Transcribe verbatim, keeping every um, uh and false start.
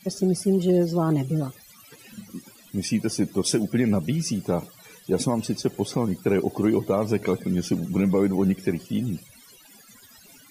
Já si myslím, že zlá nebyla. Myslíte si, to se úplně nabízí, ta... Já jsem vám sice poslal některé okruhy otázek, ale mě se budeme bavit o některých jiných.